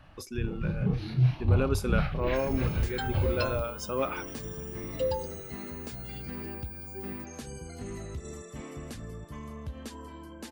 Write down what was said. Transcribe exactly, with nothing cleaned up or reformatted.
لل- لملابس الإحرام والحاجات دي كلها سواء